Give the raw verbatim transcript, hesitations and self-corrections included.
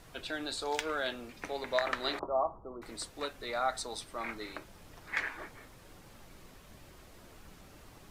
I'm going to turn this over and pull the bottom links off so we can split the axles from the